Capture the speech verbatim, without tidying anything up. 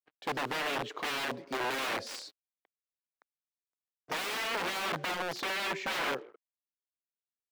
to the village called Emmaus. They had been so sure